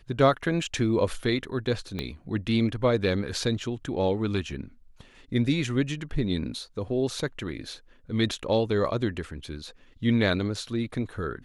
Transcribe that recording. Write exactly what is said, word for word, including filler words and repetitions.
The doctrines, too, of fate or destiny were deemed by them essential to all religion. In these rigid opinions the whole sectaries, amidst all their other differences, unanimously concurred.